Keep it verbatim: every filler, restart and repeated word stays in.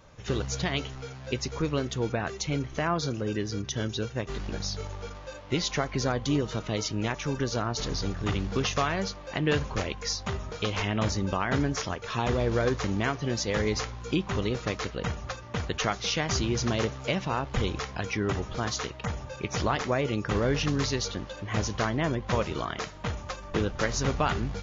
fill its tank, it's equivalent to about ten thousand litres in terms of effectiveness. This truck is ideal for facing natural disasters including bushfires and earthquakes. It handles environments like highway roads and mountainous areas equally effectively. The truck's chassis is made of F R P, a durable plastic. It's lightweight and corrosion resistant and has a dynamic body line. With the press of a button,